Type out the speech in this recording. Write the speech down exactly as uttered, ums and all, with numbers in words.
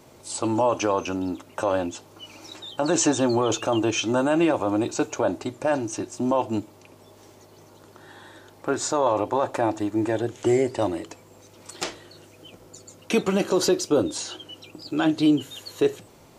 some more Georgian coins, and this is in worse condition than any of them, and it's a twenty pence. It's modern, but it's so horrible I can't even get a date on it. Cupra nickel sixpence, nineteen fifty.